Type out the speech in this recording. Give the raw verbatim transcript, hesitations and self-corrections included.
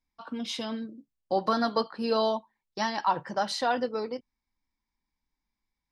bakmışım, o bana bakıyor. Yani arkadaşlar da böyle